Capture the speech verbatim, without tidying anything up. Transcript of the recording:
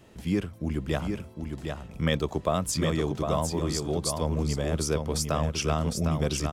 Vir v Ljubljani. Med okupacijo je v dogovoru z vodstvom univerze postal član univerzitete.